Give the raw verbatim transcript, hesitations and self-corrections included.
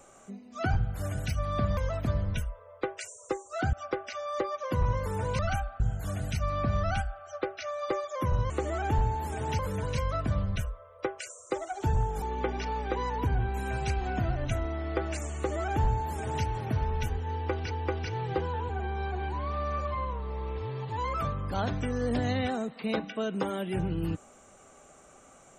कातिल है आंखें पर नारियल